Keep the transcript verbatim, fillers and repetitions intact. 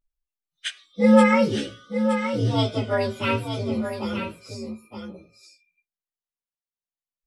Who are you? Who are you? Make a very fast, make a very fast in Spanish.